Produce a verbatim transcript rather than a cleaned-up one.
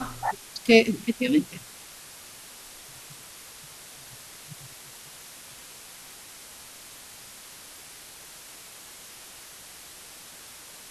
Che effettivamente